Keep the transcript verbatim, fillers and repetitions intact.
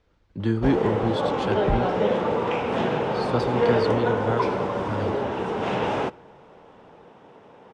deux rue Auguste Chapuis, soixante-quinze mille vingt Paris.